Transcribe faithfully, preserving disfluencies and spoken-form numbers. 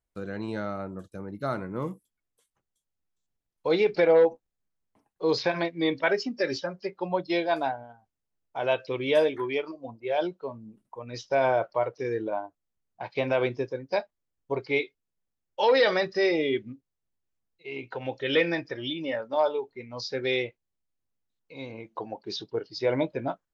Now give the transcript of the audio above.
soberanía norteamericana, ¿no? Oye, pero, o sea, me, me parece interesante cómo llegan a, a la teoría del gobierno mundial con, con esta parte de la Agenda dos mil treinta, porque obviamente eh, como que leen entre líneas, ¿no? Algo que no se ve eh, como que superficialmente, ¿no?